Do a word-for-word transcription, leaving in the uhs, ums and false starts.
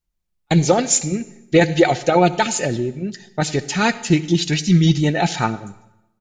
Ansonsten werden wir auf Dauer das erleben, was wir tagtäglich durch die Medien erfahren.